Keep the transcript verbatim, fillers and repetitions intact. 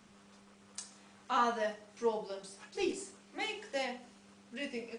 other problems. Please make the breathing